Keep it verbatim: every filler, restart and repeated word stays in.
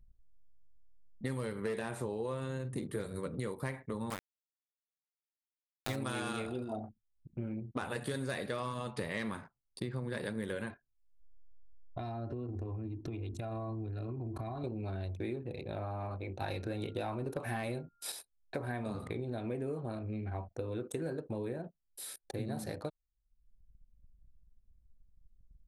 Nhưng mà về đa số ờ, thị trường vẫn nhiều khách đúng không ạ? À, Nhưng nhiều mà nhiều nhưng mà ừ. bạn là chuyên dạy cho trẻ em à? Chứ không dạy cho người lớn à? À, tôi thường thường thì tôi dạy cho người lớn cũng có, nhưng mà chủ yếu thì ờ, hiện tại tôi đang dạy cho mấy đứa cấp hai á. Cấp hai mà Ờ. kiểu như là mấy đứa mà học từ lớp chín lên lớp mười á, thì nó Ừ. sẽ có